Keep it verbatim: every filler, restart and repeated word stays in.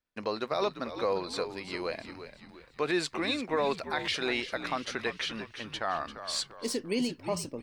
Development Goals of the U N. But is green growth actually a contradiction in terms? Is it really possible